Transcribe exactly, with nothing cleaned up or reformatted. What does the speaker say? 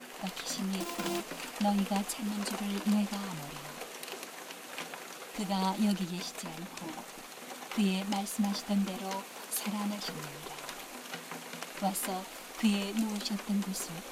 기심이 있도록 너희가 찾는 줄을 내가 아노리요. 그가 여기 계시지 않고 그의 말씀하시던 대로 살아나셨느니라. 와서 그의 누우셨던 곳을